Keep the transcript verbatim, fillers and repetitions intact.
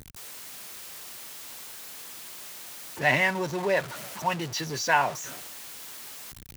The hand with the whip pointed to the south.